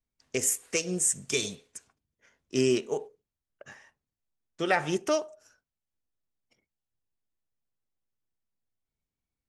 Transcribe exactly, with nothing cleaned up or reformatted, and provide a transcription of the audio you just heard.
Steins Gate. Eh, oh, ¿tú la has visto?